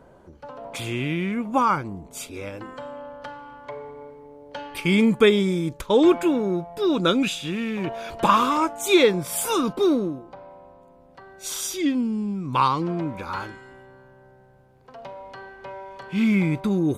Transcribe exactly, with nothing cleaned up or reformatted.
值万钱。停杯投箸不能食，拔剑四顾心茫然。欲渡